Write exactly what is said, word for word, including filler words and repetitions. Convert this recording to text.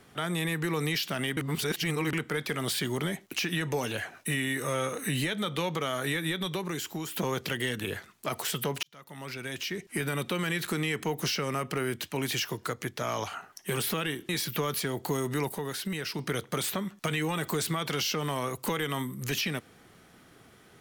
ranije nije bilo ništa, nije bilo se činili pretjerano sigurni, je bolje. I uh, jedna dobra, jedno dobro iskustvo ove tragedije, ako se to uopće tako može reći, je da na tome nitko nije pokušao napraviti političkog kapitala. Jer u stvari nije situacija u kojoj bilo koga smiješ upirati prstom, pa ni u one koje smatraš ono korijenom većina.